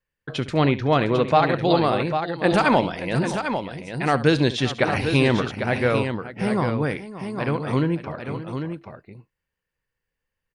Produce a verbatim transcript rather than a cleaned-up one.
March of twenty twenty with a pocket full of money and time on my hands, time on my hands, and our business just got hammered. I go, hang on, wait, I don't own any parking. I don't own any parking.